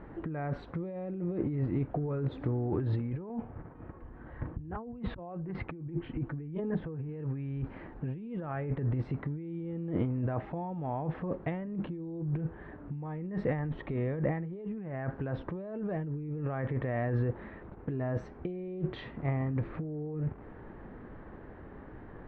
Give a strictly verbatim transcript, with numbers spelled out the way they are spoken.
plus twelve is equals to zero. Now we solve this cubic equation. So here we rewrite this equation in the form of n cubed minus n squared, and here you have plus twelve and we will write it as plus eight and four